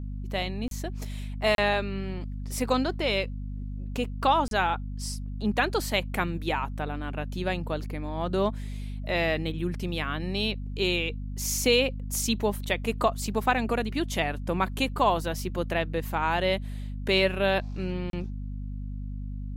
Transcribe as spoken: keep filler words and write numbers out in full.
di tennis. Ehm, secondo te che cosa, intanto se è cambiata la narrativa in qualche modo eh, negli ultimi anni, e se si può, cioè che co- si può fare ancora di più, certo, ma che cosa si potrebbe fare per mh,